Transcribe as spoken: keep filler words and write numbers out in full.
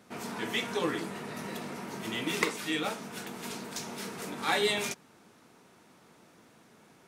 The victory. Ini ini istilah I am